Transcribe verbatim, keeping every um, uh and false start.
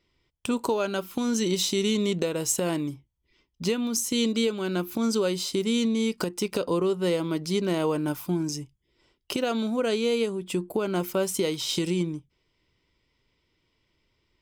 Tuko wanafunzi ishirini darasani. James ndiye mwanafunzi wa ishirini katika orodha ya majina ya wanafunzi. Kila muhula yeye huchukua nafasi ya ishirini.